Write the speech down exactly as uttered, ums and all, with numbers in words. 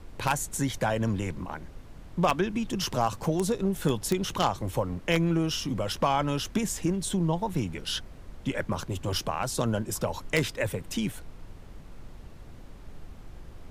passt sich deinem Leben an. Babbel bietet Sprachkurse in vierzehn Sprachen, von Englisch über Spanisch bis hin zu Norwegisch. Die App macht nicht nur Spaß, sondern ist auch echt effektiv.